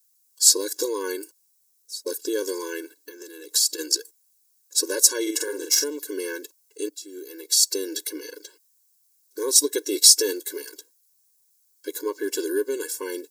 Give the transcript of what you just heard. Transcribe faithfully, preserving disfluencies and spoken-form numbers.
select the line, select the other line, and then it extends it. So that's how you turn the trim command into an extend command. Now let's look at the extend command. If I come up here to the ribbon, I find